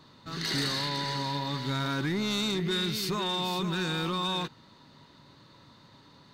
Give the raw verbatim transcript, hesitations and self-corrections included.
یا غریب سامرا